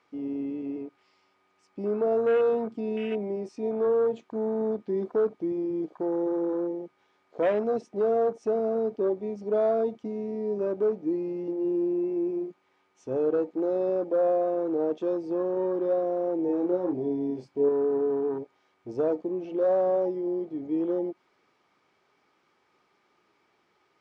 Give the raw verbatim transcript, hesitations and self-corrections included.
Спи, маленький мій синочку, тихо-тихо, хай не сняться тобі зграйки лебедині, серед неба, наче зоря ненамисто, закружляють вілем